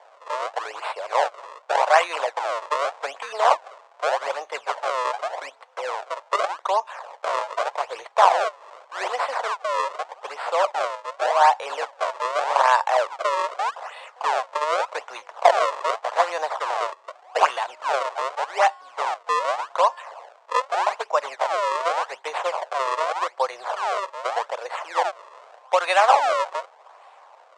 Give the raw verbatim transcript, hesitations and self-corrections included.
in televisión, ¿no? La radio y la televisión argentina, obviamente buscan un conflicto público por parte del Estado, y en ese sentido expresó toda el una que tuit la Radio Nacional pela la responsabilidad del público más de cuarenta mil millones de pesos por encima de lo que reciben por grabar